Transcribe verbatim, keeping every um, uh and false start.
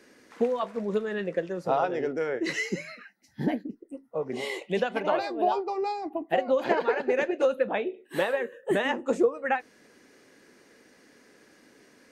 वो आपके मुंह से मैंने निकलते हुए हाँ निकलते हुए ओके निदा फिर तो बोल दो ना अरे दोस्त है हमारा मेरा भी दोस्त है भाई मैं मैं आपको शो में बिठा